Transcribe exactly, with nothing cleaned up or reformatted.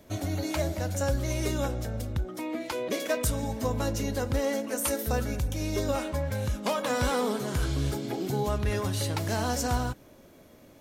Niliyekataliwa, nikatupwa majina mengi sifanikiwa. Ona ona, Mungu amewashangaza.